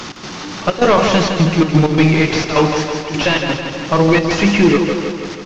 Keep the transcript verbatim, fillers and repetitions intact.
Other options include moving it south to China or west to Europe.